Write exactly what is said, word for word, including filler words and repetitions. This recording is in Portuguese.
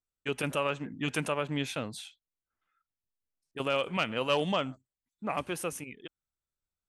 Eu tentava as, eu tentava as minhas chances. Ele é, mano, ele é humano. Não, pensa assim,